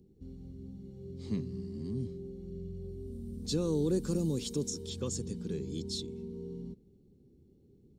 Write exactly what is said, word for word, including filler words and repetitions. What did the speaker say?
ふん。じゃあ俺からも一つ聞かせてくれ、イチ。